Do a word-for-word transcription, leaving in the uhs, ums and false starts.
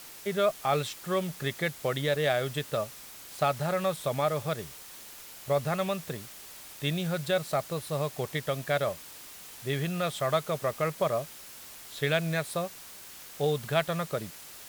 ର ଆଲଷ୍ଟ୍ରୋମ୍ କ୍ରିକେଟ୍ ପଡ଼ିଆରେ ଆୟୋଜିତ ସାଧାରଣ ସମାରୋହରେ ପ୍ରଧାନମନ୍ତ୍ରୀ ତିନିହଜାର ସାତଶହ କୋଟି ଟଙ୍କାର ବିଭିନ୍ନ ସଡ଼କ ପ୍ରକଳ୍ପର ଶିଳାନ୍ୟାସ ଓ ଉଦ୍ଘାଟନ କରିବେ ।